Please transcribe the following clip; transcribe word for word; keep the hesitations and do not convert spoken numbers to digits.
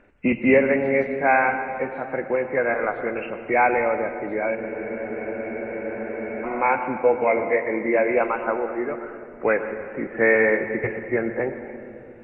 y pierden esa, esa frecuencia de relaciones sociales o de actividades más un poco a lo que es el día a día más aburrido, pues sí, se, sí que se sienten